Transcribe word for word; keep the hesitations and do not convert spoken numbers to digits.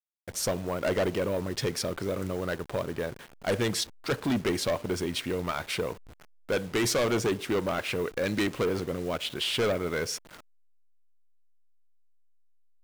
at someone. I got to get all my takes out because I don't know when I can pod again. I think strictly based off of this H B O Max show, that based off of this H B O Max show, N B A players are going to watch the shit out of this.